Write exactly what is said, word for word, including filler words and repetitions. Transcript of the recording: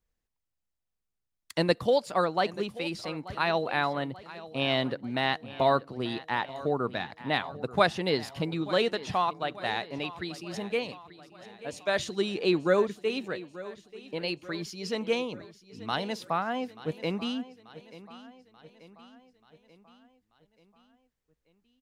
And the Colts are likely Colts facing are likely Kyle facing Allen Kyle and Allen Matt and Barkley Matt at quarterback. At now, quarterback. The question is, can you lay the chalk like that in a preseason game? Especially a road favorite in a preseason game. Minus five with Indy?